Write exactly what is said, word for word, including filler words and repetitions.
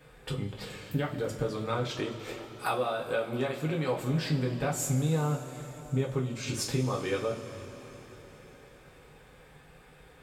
und ja. wie das Personal steht. Aber ähm, ja, ich würde mir auch wünschen, wenn das mehr, mehr politisches Thema wäre.